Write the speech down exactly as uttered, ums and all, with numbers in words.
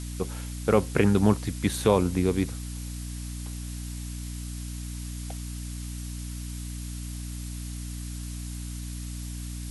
però prendo molti più soldi, capito?